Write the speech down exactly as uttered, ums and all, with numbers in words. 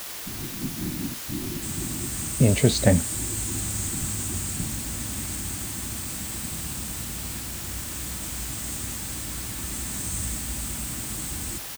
Interesting.